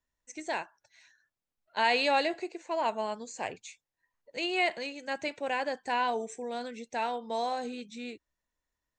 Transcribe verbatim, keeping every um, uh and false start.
pesquisar. Aí olha o que que falava lá no site. E, e na temporada tal, o fulano de tal morre de.